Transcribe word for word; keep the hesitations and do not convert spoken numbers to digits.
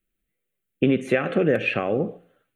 Initiator der Schau